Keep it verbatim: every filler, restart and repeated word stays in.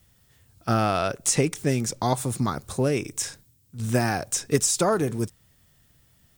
uh, take things off of my plate that it started with